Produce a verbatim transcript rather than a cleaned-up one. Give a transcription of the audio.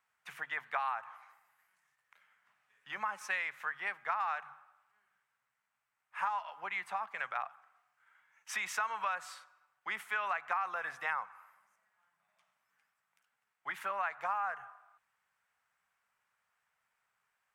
to forgive God. You might say, forgive God? How? What are you talking about? See, some of us, we feel like God let us down. We feel like God,